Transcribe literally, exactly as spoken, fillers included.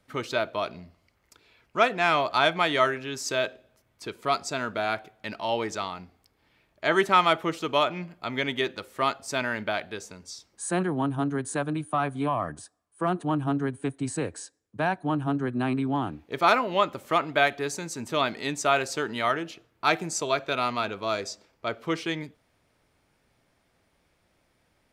push that button. Right now, I have my yardages set to front, center, back, and always on. Every time I push the button, I'm gonna get the front, center, and back distance. Center one hundred seventy-five yards, front one hundred fifty-six, back one hundred ninety-one. If I don't want the front and back distance until I'm inside a certain yardage, I can select that on my device by pushing